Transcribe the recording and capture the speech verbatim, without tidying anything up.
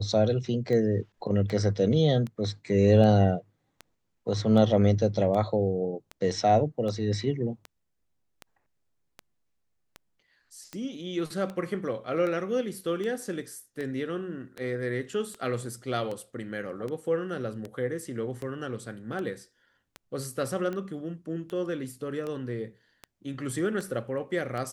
usar el fin que, con el que se tenían, pues que era pues una herramienta de trabajo pesado, por así decirlo. Sí, y o sea, por ejemplo, a lo largo de la historia se le extendieron eh, derechos a los esclavos primero, luego fueron a las mujeres y luego fueron a los animales. O sea, estás hablando que hubo un punto de la historia donde inclusive nuestra propia raza